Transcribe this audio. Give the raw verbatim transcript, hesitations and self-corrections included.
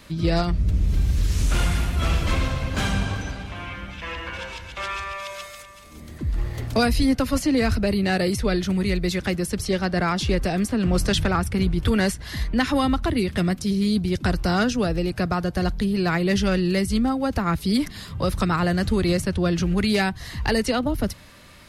Ja. وفي تفاصيل أخبارنا، رئيس الجمهورية البيجي قيد السبسي غادر عشية أمس المستشفى العسكري بتونس نحو مقر إقامته بقرطاج، وذلك بعد تلقيه العلاج اللازم وتعافيه، وفق ما أعلنته رئاسة الجمهورية التي أضافت